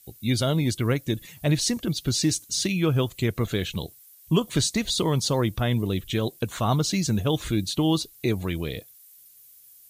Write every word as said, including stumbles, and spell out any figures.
Use only as directed, and if symptoms persist, see your healthcare professional. Look for Stiff Sore and Sorry Pain Relief Gel at pharmacies and health food stores everywhere.